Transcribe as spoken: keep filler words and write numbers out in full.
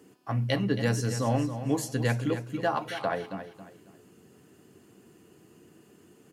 Am Ende der Saison musste der Klub wieder absteigen.